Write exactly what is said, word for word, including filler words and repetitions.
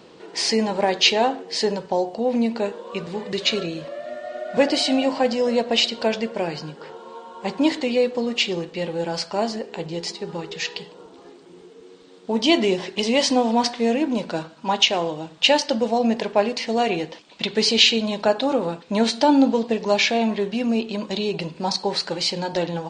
сына врача, сына полковника и двух дочерей. В эту семью ходила я почти каждый праздник. От них-то я и получила первые рассказы о детстве батюшки. У деда их, известного в Москве рыбника, Мочалова, часто бывал митрополит Филарет, при посещении которого неустанно был приглашаем любимый им регент Московского синодального